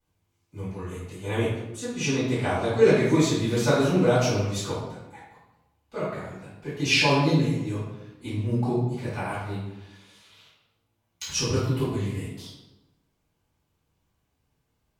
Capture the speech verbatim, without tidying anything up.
Non bollente, chiaramente, semplicemente calda, quella che voi se vi versate su un braccio non vi scotta, ecco, però calda, perché scioglie meglio il muco, i catarri, soprattutto quelli vecchi.